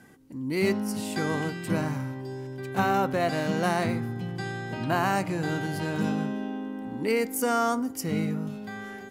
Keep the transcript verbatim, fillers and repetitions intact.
And it's a short drive to a better life that my girl deserves. And it's on the table